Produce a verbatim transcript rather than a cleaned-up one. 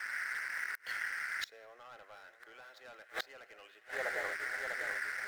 Se on aina vähän. Kyllähän siellä, sielläkin olisi, sielläkin olisi, sielläkin olisi.